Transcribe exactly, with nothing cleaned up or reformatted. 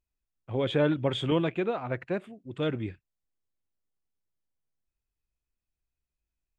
هو شال برشلونة كده على كتافه وطاير بيها.